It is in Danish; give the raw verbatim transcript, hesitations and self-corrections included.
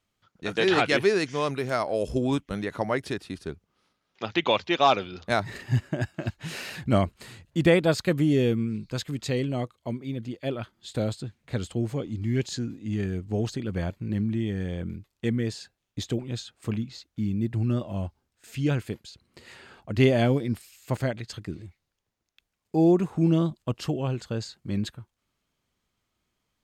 Jeg ved, ikke, jeg ved ikke noget om det her overhovedet, men jeg kommer ikke til at tisse til. Nå, det er godt. Det er rart at vide. Ja. Nå, i dag der skal, vi, øh, der skal vi tale nok om en af de allerstørste katastrofer i nyere tid i øh, vores del af verden, nemlig øh, M S Estonias forlis i nitten fireoghalvfems. Og det er jo en forfærdelig tragedie. otte hundrede og tooghalvtreds mennesker